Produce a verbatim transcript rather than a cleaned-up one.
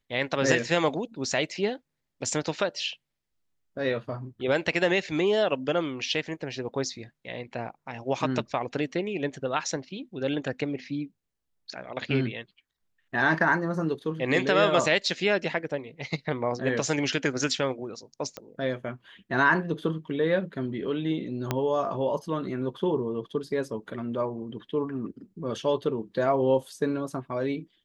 يعني انت بذلت ايوه فيها مجهود وسعيت فيها بس ما توفقتش، ايوه فاهم. يبقى انت كده مية في المية ربنا مش شايف ان انت مش هتبقى كويس فيها. يعني انت هو حطك امم في على طريق تاني اللي انت تبقى احسن فيه، وده اللي انت هتكمل فيه على خير امم يعني. يعني انا كان عندي مثلا دكتور في ان انت بقى ما الكليه. ساعدتش فيها دي حاجه تانية. ما هو انت ايوه اصلا دي مشكلتك، ما بذلتش فيها مجهود اصلا اصلا يعني. ايوه فاهم. يعني انا عندي دكتور في الكليه كان بيقول لي ان هو هو اصلا يعني دكتور، هو دكتور سياسه والكلام ده، ودكتور شاطر وبتاع، وهو في سن مثلا حوالي